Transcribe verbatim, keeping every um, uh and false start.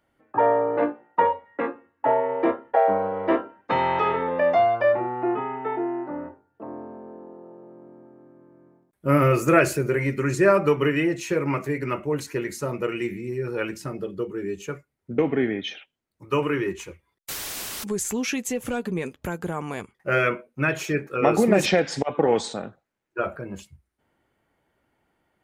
Здравствуйте, дорогие друзья. Добрый вечер. Матвей Гонопольский, Александр Леви. Александр, добрый вечер. Добрый вечер. Добрый вечер. Вы слушаете фрагмент программы. Значит, Могу смысл... начать с вопроса? Да, конечно.